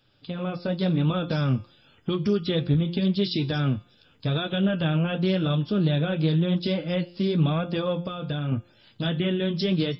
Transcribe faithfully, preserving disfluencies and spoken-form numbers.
Kerala Saja Mimatang, Lutuche Pimikenji Shitang, Jagaganatang, Ade Lamso Lega Gelunche, Etsy, Mateo Padang, Nade Lunching.